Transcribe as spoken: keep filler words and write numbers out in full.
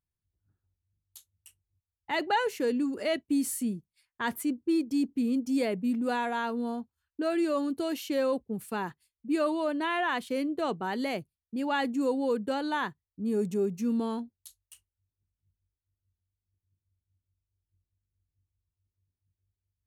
Ẹgbẹ́ òṣèlú A P C àti P D P ń di ẹ̀bi lu ara wọn lórí ohun tó ṣe okùnfà bí owó náírà ṣe ń dọ̀bálẹ̀ níwájú owó dọ́là ní ojoojúmọ́.